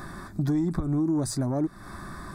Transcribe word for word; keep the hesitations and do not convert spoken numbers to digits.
دوی په نورو وسلوالو